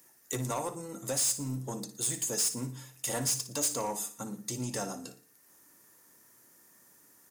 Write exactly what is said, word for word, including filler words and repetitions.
Im Norden, Westen und Südwesten grenzt das Dorf an die Niederlande.